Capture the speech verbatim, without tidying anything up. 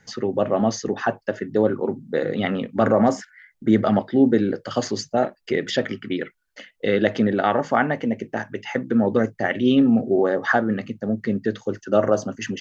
مصر وبره مصر وحتى في الدول الأوروب يعني بره مصر بيبقى مطلوب التخصص ده بشكل كبير. لكن اللي اعرفه عنك انك انت بتحب موضوع التعليم وحابب انك انت ممكن تدخل تدرس، ما فيش